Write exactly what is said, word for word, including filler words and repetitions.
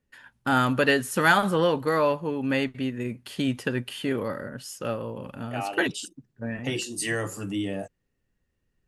Um, but it surrounds a little girl who may be the key to the cure. So uh, it's Got pretty it. interesting. Patient zero for the uh,